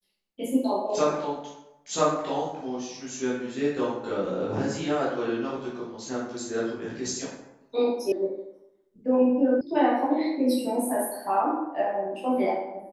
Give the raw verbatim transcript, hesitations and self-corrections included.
Qu'est-ce que t'en Ça penses? me tente, ça me tente, moi aussi je me suis amusé, donc euh, vas-y, hein, à toi l'honneur de commencer à me poser la première question. Ok. Donc, euh, pour toi, la première question, ça sera, euh, je pense que c'est la